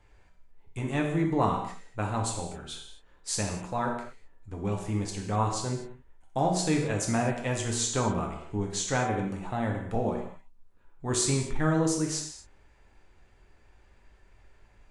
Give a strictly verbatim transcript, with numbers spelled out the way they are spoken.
In every block, the householders, Sam Clark, the wealthy Mister Dawson, all save asthmatic Ezra Stowbody, who extravagantly hired a boy, were seen perilously